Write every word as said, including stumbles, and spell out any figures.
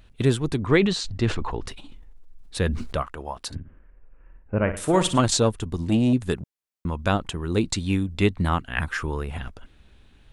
"It is with the greatest difficulty," said Doctor Watson, "that I force myself to believe that what I am about to relate to you did not actually happen.